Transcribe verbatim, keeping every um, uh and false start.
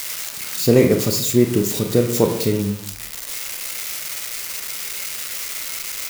Select the fastest way to Hotel Fort Canning.